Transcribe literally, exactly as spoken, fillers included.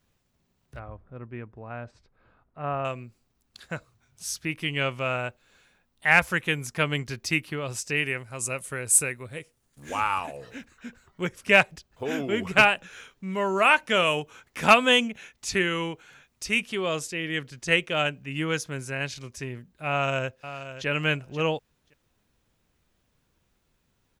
Oh, that'll be a blast. Um, speaking of uh, Africans coming to T Q L Stadium, how's that for a segue? Wow. We've got oh. we've got Morocco coming to T Q L Stadium to take on the U S men's national team. Uh, uh, gentlemen, little